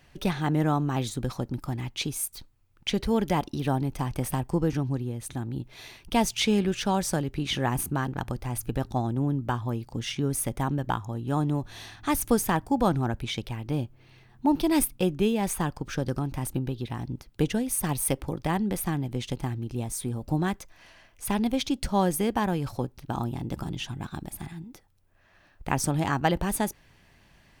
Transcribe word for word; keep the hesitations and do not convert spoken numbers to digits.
که همه را مجذوب خود می‌کند چیست؟ چطور در ایران تحت سرکوب جمهوری اسلامی که از چهل و چهار سال پیش رسما و با تصویب قانون بهایی کشی و ستم به بهاییان و حذف و سرکوب آنها را پیشه کرده، ممکن است عده‌ای از سرکوب شدگان تصمیم بگیرند به جای سرسپردن به سرنوشت تحمیلی از سوی حکومت، سرنوشتی تازه برای خود و آیندگانشان رقم بزنند. در سالهای اول پس از